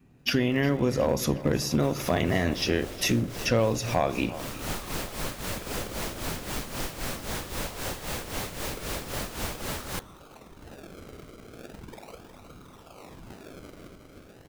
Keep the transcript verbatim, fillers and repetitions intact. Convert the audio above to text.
Traynor was also personal financier to Charles Haughey.